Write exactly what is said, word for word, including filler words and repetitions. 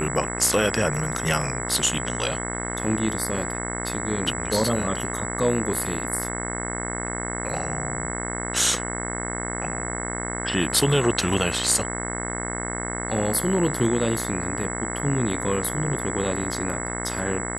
막 써야 돼? 아니면 그냥 쓸 수 있는 거야? 전기를 써야 돼. 지금 전기를 너랑 아주 돼. 가까운 곳에 있어. 어... 혹시 손으로 들고 다닐 수 있어? 어, 손으로 들고 다닐 수 있는데 보통은 이걸 손으로 들고 다니진 않아. 잘